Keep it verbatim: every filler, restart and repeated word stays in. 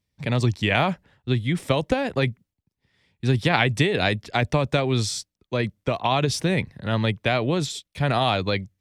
And I was like, yeah? I was like, you felt that? Like, he's like, yeah, I did. I, I thought that was, like, the oddest thing. And I'm like, that was kind of odd. Like,